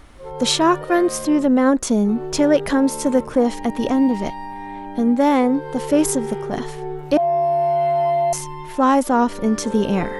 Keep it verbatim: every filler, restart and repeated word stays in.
The shock runs through the mountain till it comes to the cliff at the end of it, and then the face of the cliff. It flies off into the air.